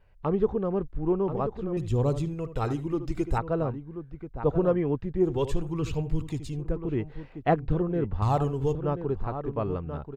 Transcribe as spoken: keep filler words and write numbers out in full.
আমি যখন আমার পুরনো বাথরুমের জরাজীর্ণ টালিগুলোর দিকে তাকালাম, তখন আমি অতীতের বছরগুলো সম্পর্কে চিন্তা করে এক ধরনের ভার অনুভব না করে থাকতে পারলাম না।